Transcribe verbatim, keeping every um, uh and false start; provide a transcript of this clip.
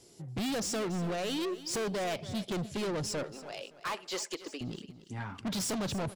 be a certain way so that he can feel a certain way. I just get to be me. Yeah. Which is so much more